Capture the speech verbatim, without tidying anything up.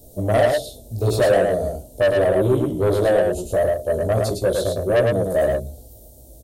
Mas deixa de parlar avui, ves-la a buscar per maig i per Sant Joan no cal.